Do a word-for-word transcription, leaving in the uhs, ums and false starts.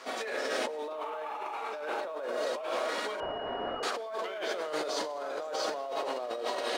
Cheers. All lovely. Derek Collins. Quiet person on the smile. Nice smile from lovers.